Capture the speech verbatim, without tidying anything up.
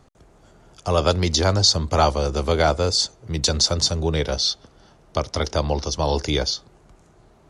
A l'edat mitjana s'emprava, de vegades, mitjançant sangoneres, per tractar moltes malalties.